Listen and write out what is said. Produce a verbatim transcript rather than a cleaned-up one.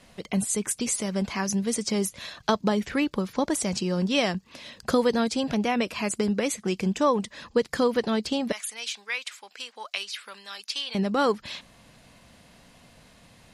sixty-seven thousand visitors, up by three point four percent year-on-year. COVID nineteen pandemic has been basically controlled, with COVID nineteen vaccination rate for people aged from nineteen and above